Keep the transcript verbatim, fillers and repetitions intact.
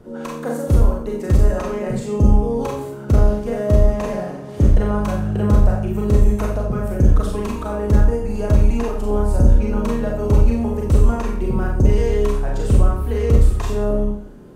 Cause I'm so addicted to the way that you move. Uh, yeah. It don't matter, it don't matter, even if you got a boyfriend. Cause when you calling a baby, I really want to answer. You know me love it when you move it to my rhythm, my babe. I just want flex with you.